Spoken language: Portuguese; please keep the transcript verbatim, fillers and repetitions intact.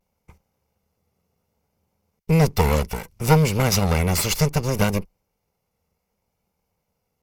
Na Toyota, vamos mais além na sustentabilidade.